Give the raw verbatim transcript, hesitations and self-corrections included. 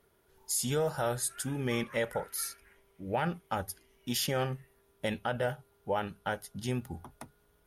Seoul has two main airports, one at Incheon and other one at Gimpo.